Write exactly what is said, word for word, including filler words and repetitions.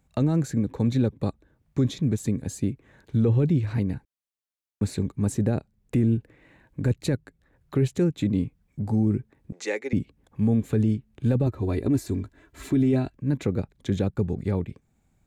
ꯑꯉꯥꯡꯁꯤꯡꯅ ꯈꯣꯝꯖꯤꯜꯂꯛꯄ ꯄꯨꯟꯁꯤꯟꯕꯁꯤꯡ ꯑꯁꯤ ꯂꯣꯍꯔꯤ ꯍꯥꯏꯅ ꯑꯃꯁꯨꯡ ꯃꯁꯤꯗ ꯇꯤꯜ, ꯒꯆꯆꯛ, ꯀ꯭ꯔꯤꯁꯇꯦꯜ ꯆꯤꯅꯤ, ꯒꯨꯔ, ꯖꯦꯒꯔꯤ, ꯃꯨꯡꯐꯂꯤ, ꯂꯩꯕꯥꯛꯍꯋꯥꯏ ꯑꯃꯁꯨꯡ ꯐꯨꯂꯤꯌꯥ ꯅꯠꯇ꯭ꯔꯒ ꯆꯨꯖꯥꯛ ꯀꯕꯣꯛ ꯌꯥꯎꯔꯤ꯫